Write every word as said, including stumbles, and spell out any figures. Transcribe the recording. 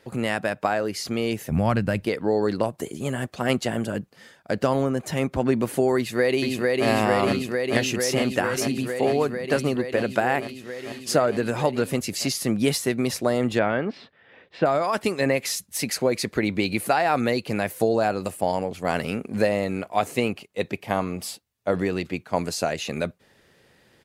Talking now about Bailey Smith and why did they get Rory Lobb? You know, playing James O'Donnell in the team probably before he's ready. He's ready. He's ready. Um, he's ready. How should Sam Darcy be forward? Doesn't he look better back? So the whole defensive system, yes, they've missed Liam Jones. So I think the next six weeks are pretty big. If they are meek and they fall out of the finals running, then I think it becomes a really big conversation. The